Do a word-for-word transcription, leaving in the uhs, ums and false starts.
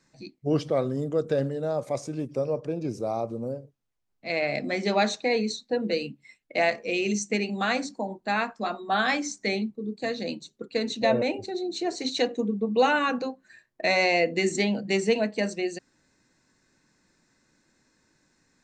Que- Rosto à língua termina facilitando o aprendizado, né? É, mas eu acho que é isso também. É, é eles terem mais contato há mais tempo do que a gente. Porque É, antigamente a gente assistia tudo dublado, é, desenho, desenho aqui às vezes